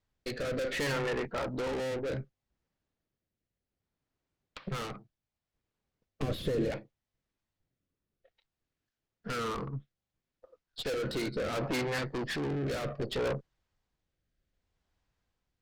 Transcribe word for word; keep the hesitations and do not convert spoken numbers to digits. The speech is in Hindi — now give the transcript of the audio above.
अमेरिका, दक्षिण अमेरिका दो हो गए। हाँ ऑस्ट्रेलिया। हाँ चलो ठीक है, अभी मैं पूछूं या आप पूछो?